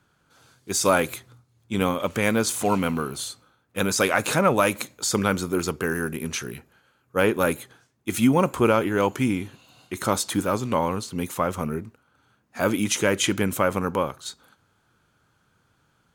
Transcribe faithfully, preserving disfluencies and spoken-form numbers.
It's like, you know, a band has four members, and it's like I kind of like sometimes that there's a barrier to entry, right? Like if you want to put out your L P, it costs two thousand dollars to make five hundred. Have each guy chip in five hundred bucks.